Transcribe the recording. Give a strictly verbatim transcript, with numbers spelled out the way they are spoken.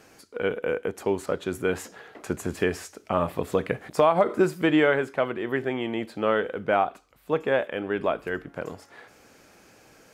a, a tool such as this to, to test uh, for flicker. So I hope this video has covered everything you need to know about flicker and red light therapy panels.